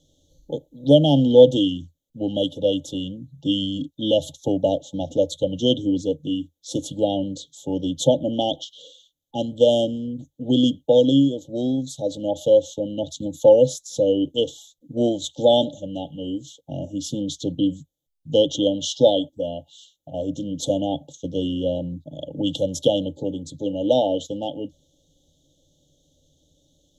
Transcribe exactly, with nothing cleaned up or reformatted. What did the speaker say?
Well, Renan Lodi will make it eighteen, the left fullback from Atletico Madrid, who was at the City ground for the Tottenham match. And then Willy Boly of Wolves has an offer from Nottingham Forest. So if Wolves grant him that move, uh, he seems to be virtually on strike there. Uh, he didn't turn up for the um, uh, weekend's game, according to Bruno Lage, then that would